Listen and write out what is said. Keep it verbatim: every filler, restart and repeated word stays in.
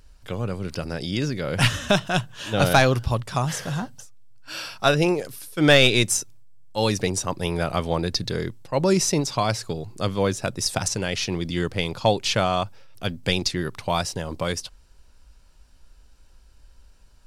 God, I would have done that years ago. No. A failed podcast, perhaps? I think for me, it's always been something that I've wanted to do, probably since high school. I've always had this fascination with European culture. I've been to Europe twice now, and both